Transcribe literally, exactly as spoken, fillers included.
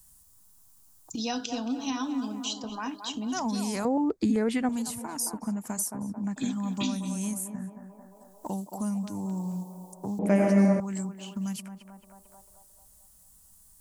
E é o quê? Um real um molho de tomate? Menos Não, que e isso? eu, e eu geralmente faço quando eu faço macarrão à bolonhesa ou quando ou vai no molho de tomate.